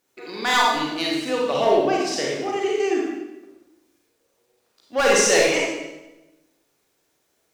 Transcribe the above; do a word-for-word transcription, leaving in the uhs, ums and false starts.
mountain and filled the hole. Wait a second, what did he do? Wait a second.